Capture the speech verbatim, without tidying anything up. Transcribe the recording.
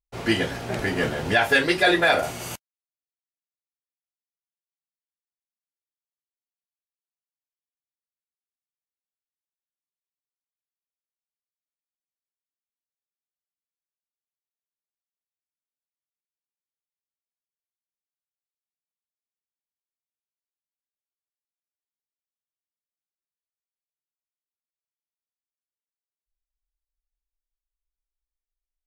Πήγαινε, πήγαινε. Μια θερμή καλημέρα.